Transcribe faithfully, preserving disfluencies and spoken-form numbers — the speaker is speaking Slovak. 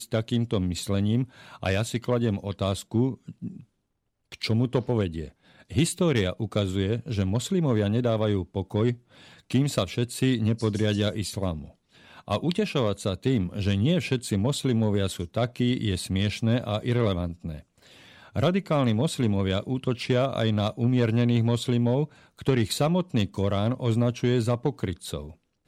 s takýmto myslením a ja si kladiem otázku, k čomu to povedie. História ukazuje, že moslimovia nedávajú pokoj, kým sa všetci nepodriadia islámu. A utešovať sa tým, že nie všetci moslimovia sú takí, je smiešné a irelevantné. Radikálni moslimovia útočia aj na umiernených moslimov, ktorých samotný Korán označuje za pokrytcov.